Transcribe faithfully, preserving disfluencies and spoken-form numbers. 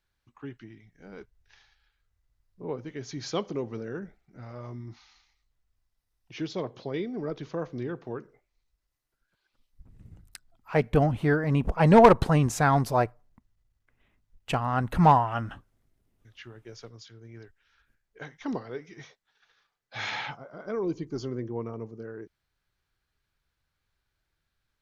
creepy. Uh, oh, I think I see something over there. Um, you sure it's not a plane? We're not too far from the airport. I don't hear any. I know what a plane sounds like. John, come on. Not sure. I guess I don't see anything either. Uh, come on. I, I don't really think there's anything going on over there.